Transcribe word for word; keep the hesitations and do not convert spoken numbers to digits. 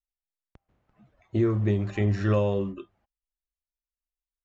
You've been cringe-lolled.